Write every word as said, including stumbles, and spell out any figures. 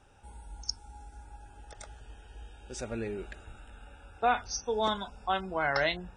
Let's have a look. That's the one I'm wearing.